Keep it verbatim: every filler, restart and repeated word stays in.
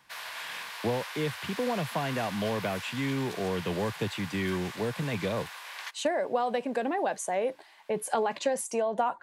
Well, if people want to find out more about you or the work that you do, where can they go? Sure. Well, they can go to my website. It's electra steel dot